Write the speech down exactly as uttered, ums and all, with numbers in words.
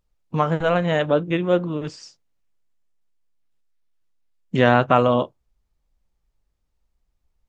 Masalahnya bag- jadi bagus. Ya kalau